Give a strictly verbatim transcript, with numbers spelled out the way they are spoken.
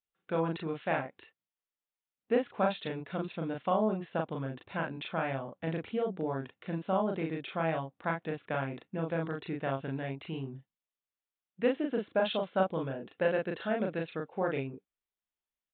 go into effect? This question comes from the following supplement Patent Trial and Appeal Board Consolidated Trial Practice Guide, November two thousand nineteen. This is a special supplement that at the time of this recording